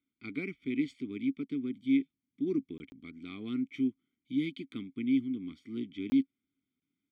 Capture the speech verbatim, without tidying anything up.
اگر فہرست ؤری پتہٕ ؤری پوٗرٕ پٲٹھۍ بدلاوان چھُ یہِ ہیٚکہِ کمپنی ہُنٛد مسلہٕ جٲری